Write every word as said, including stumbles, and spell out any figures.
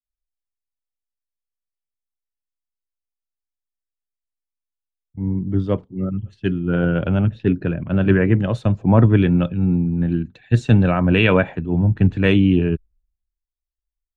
إمم، بالضبط، أنا نفس ال أنا نفس الكلام، أنا اللي بيعجبني أصلًا في مارفل إن إن ال تحس إن العملية واحد، وممكن تلاقي